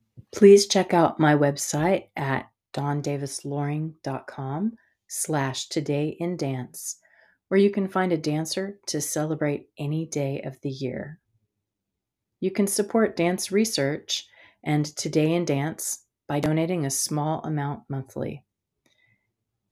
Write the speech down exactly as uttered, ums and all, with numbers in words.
Please check out my website at dawndavisloring.com slash today in dance, where you can find a dancer to celebrate any day of the year. You can support dance research and Today in Dance by donating a small amount monthly.